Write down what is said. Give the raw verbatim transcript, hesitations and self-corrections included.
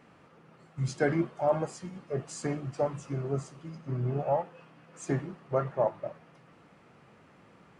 He studied pharmacy at Saint John's University in New York City but dropped out.